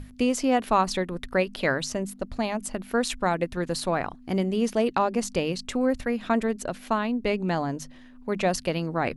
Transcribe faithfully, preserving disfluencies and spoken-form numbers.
These he had fostered with great care since the plants had first sprouted through the soil, and in these late August days two or three hundreds of fine big melons were just getting ripe.